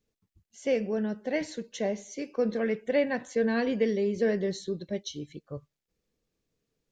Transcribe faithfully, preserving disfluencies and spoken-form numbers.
Seguono tre successi contro le tre nazionali delle isole del Sud Pacifico.